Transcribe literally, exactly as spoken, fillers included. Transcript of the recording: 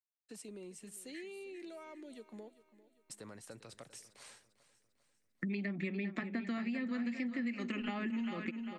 Si me dices, sí, lo amo, yo como, este man está en todas partes. A mí también me impacta todavía cuando gente del otro lado del mundo